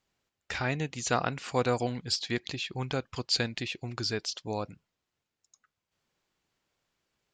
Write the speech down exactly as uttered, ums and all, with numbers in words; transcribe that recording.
Keine dieser Anforderungen ist wirklich hundertprozentig umgesetzt worden.